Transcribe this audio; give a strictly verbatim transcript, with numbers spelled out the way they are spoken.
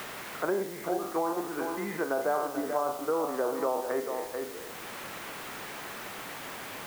I think if you told us going into the season that that would be a possibility, that we'd all take it.